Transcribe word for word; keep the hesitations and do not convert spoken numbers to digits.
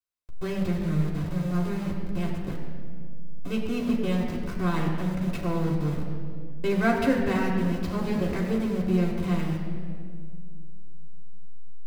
Later, her mother had cancer. Nikki began to cry uncontrollably. They rubbed her back and they told her that everything would be okay.